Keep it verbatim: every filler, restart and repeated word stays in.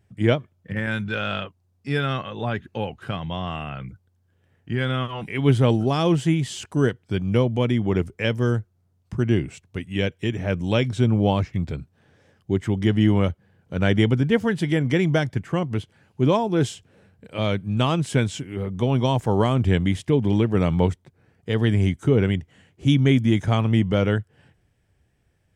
Yep. And, uh, you know, like, oh, come on. You know. It was a lousy script that nobody would have ever produced, but yet it had legs in Washington, which will give you a, an idea. But the difference, again, getting back to Trump, is with all this uh, nonsense uh, going off around him, he still delivered on most everything he could. I mean, he made the economy better.